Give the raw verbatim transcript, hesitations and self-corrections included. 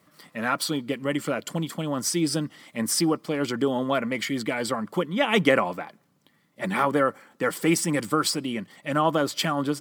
and absolutely get ready for that twenty twenty-one season and see what players are doing what and make sure these guys aren't quitting. Yeah, I get all that. And how they're they're facing adversity and, and all those challenges.